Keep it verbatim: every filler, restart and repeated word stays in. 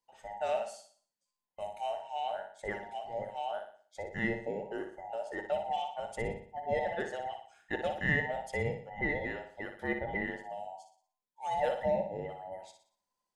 Thus, the heart heart, so the heart heart, so the heart heart, so the heart heart, so the heart heart, you don't hear that, so you hear, you hear, you hear,